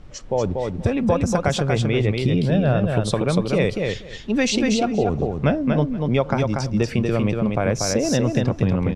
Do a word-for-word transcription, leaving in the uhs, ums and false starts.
Pode. Pode. Então ele bota então, essa ele caixa, caixa vermelha, vermelha aqui, aqui, né, no fluxograma, que é, que é investiga de acordo, né? Não, não, miocardite definitivamente não parece ser, né? Não tem troponina